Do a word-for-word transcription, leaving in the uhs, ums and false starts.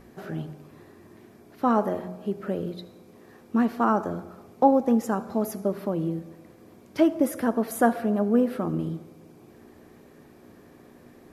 Offering. Father, he prayed, my Father, all things are possible for you. Take this cup of suffering away from me.